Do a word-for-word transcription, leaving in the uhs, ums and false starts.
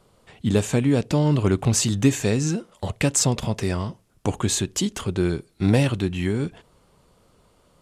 Il a fallu attendre le concile d'Éphèse en quatre cent trente et un pour que ce titre de Mère de Dieu